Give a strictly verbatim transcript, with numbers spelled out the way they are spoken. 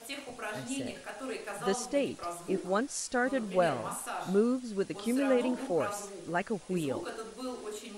The state, if once started well, moves with accumulating force, like a wheel.